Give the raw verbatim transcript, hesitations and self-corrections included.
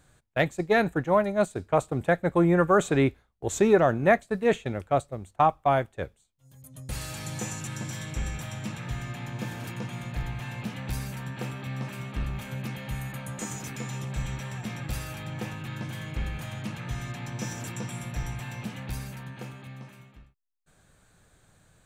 Thanks again for joining us at Custom Technical University. We'll see you at our next edition of Custom's Top five Tips.